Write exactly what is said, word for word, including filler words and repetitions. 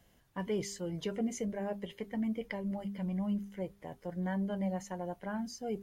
Adesso il giovane sembrava perfettamente calmo e camminò in fretta, tornando nella sala da pranzo e